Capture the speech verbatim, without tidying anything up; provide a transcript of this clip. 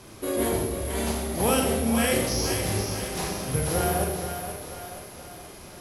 What makes the grass